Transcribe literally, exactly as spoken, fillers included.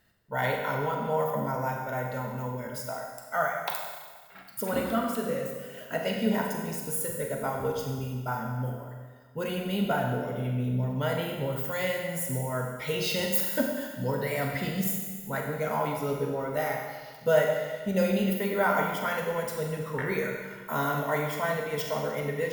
right? I want more from my life, but I don't know where to start. All right. So when it comes to this, I think you have to be specific about what you mean by more. What do you mean by more? Do you mean more money, more friends, more patience, more damn peace? Like, we can all use a little bit more of that. But, you know, you need to figure out, are you trying to go into a new career? Um, are you trying to be a stronger individual?